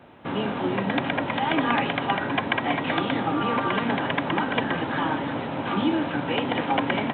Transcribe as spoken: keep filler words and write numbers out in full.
没有回音，wij haar iets wakker. Het creëren van meer volume uit gemakkelijker te vergaren. Nieuwe verbeterde content.